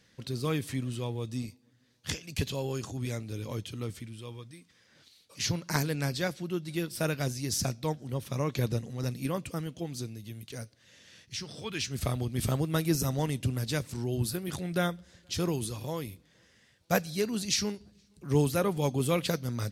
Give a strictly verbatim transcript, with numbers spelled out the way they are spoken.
مرتضی فیروزآبادی خیلی کتابای خوبی هم داره، آیت الله فیروزآبادی، ایشون اهل نجف بود و دیگه سر قضیه صدام اونا فرار کردن اومدن ایران، تو همین قم زندگی میکرد. ایشون خودش میفهمود میفهمود من یه زمانی تو نجف روزه میخوندم، چه روزه هایی. بعد یه روز ایشون روزه رو واگذار کرد به